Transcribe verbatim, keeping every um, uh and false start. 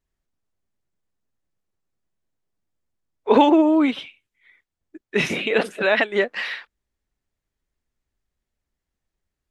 Uy, sí, Australia.